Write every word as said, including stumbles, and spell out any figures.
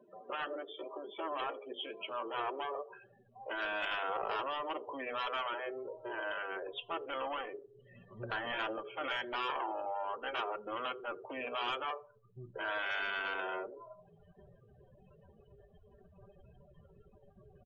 prime ministerku isagoo halkiisa jooga ama ama markuu yimaadaba in isbedel weyn ayaanu filaynaa oo dhinaca dowladda ku yimaado